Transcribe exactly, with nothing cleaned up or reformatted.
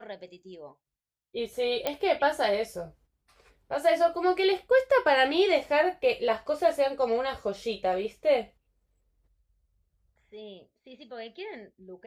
repetitivo. Y sí, es que pasa eso. Pasa eso, como que les cuesta para mí dejar que las cosas sean como una joyita, ¿viste? Sí, sí, sí, porque quieren lucrar